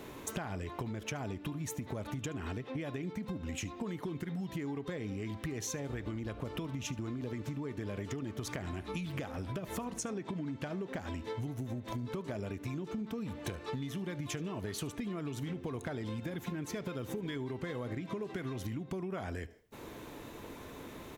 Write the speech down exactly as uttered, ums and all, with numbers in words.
stale, commerciale, turistico, artigianale e ad enti pubblici. Con i contributi europei e il P S R duemilaquattordici duemilaventidue della Regione Toscana, il G A L dà forza alle comunità locali. w w w punto gallaretino punto it. Misura diciannove. Sostegno allo sviluppo locale leader, finanziata dal Fondo Europeo Agricolo per lo Sviluppo Rurale.